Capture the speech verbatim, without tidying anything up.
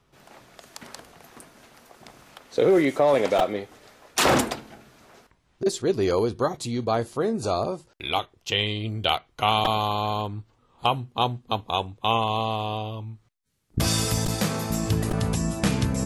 So who are you calling about me? This Ridley-O is brought to you by friends of Blockchain dot com. Hum, hum, hum, hum, hum.